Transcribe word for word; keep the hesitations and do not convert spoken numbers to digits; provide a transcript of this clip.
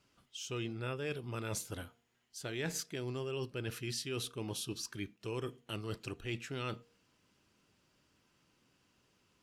Soy Nader Manastra. ¿Sabías que uno de los beneficios como suscriptor a nuestro Patreon